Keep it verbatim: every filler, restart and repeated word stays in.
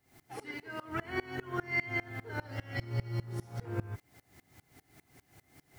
cigarette with her lips.